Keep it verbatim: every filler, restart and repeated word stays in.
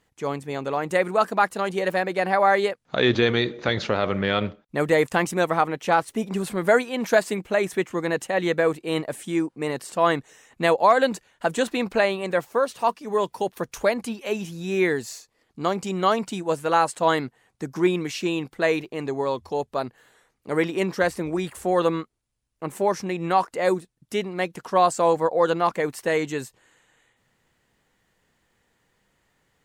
joins me on the line. David, welcome back to ninety-eight F M again. How are you? Hiya, Jamie. Thanks for having me on. Now, Dave, thanks a million for having a chat, speaking to us from a very interesting place, which we're going to tell you about in a few minutes' time. Now, Ireland have just been playing in their first Hockey World Cup for twenty-eight years. nineteen ninety was the last time the Green Machine played in the World Cup, and a really interesting week for them. Unfortunately, knocked out, didn't make the crossover or the knockout stages.